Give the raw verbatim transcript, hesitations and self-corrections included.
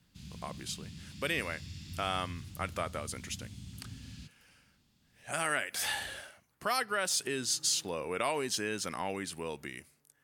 obviously. But anyway, um, I thought that was interesting. All right. Progress is slow. It always is and always will be.